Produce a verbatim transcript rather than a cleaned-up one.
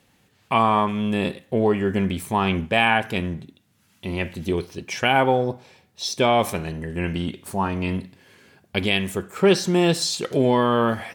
um, or you're going to be flying back and and you have to deal with the travel stuff, and then you're going to be flying in again for Christmas, or